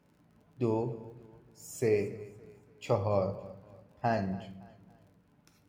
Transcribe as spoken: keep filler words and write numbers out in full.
دو، سه، چهار، پنج